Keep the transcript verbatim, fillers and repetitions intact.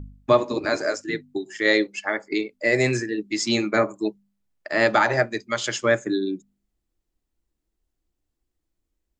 برضه نقزقز لب وشاي ومش عارف ايه، آه ننزل البسين برضه. آه بعدها بنتمشى شويه في